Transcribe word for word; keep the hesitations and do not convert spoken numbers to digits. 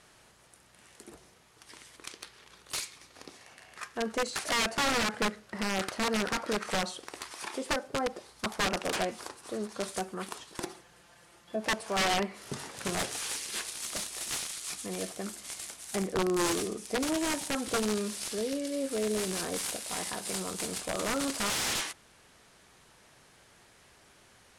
And this uh, Italian acrylic, uh, Italian acrylic gloss, these were quite affordable, they didn't cost that much. So that's why I got many of them. And ooh, then we have something really, really nice that I have been wanting for a long time.